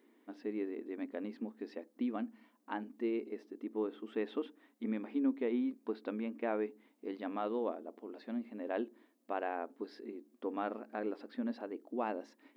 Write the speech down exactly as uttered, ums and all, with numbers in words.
una serie de, de mecanismos que se activan ante este tipo de sucesos, y me imagino que ahí pues también cabe el llamado a la población en general para pues eh, tomar las acciones adecuadas